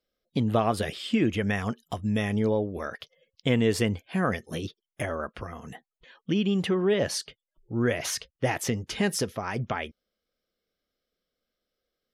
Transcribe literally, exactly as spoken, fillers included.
involves a huge amount of manual work and is inherently error-prone, leading to risk. Risk that's intensified by